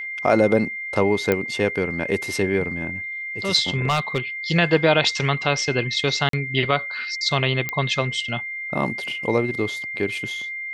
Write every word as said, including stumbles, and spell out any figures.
Hala ben tavuğu sev şey yapıyorum ya. Eti seviyorum yani. Eti Dostum seviyorum. makul. Yine de bir araştırmanı tavsiye ederim. İstiyorsan bir bak sonra yine bir konuşalım üstüne. Tamamdır. Olabilir dostum. Görüşürüz.